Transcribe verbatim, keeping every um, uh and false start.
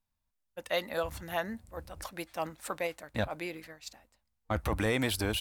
met één euro van hen wordt dat gebied dan verbeterd ja. qua biodiversiteit. Maar het probleem is dus